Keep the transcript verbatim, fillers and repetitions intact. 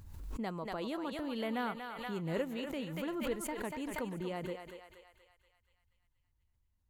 நம்ம பையன் மட்டும் இல்லனா இந்நேரம் வீட்டை இவ்வளவு பெருசா கட்டியிருக்க முடியாது.